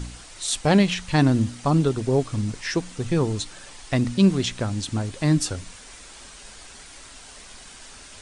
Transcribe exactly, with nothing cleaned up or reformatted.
Spanish cannon thundered welcome that shook the hills, and English guns made answer.